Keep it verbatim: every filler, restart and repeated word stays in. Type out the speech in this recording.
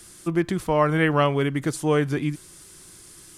little bit too far, and then they run with it because Floyd's an easy